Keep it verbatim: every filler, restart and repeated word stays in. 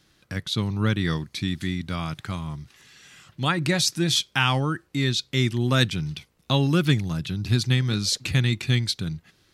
X Zone Radio T V dot com. My guest this hour is a legend, a living legend. His name is Kenny Kingston.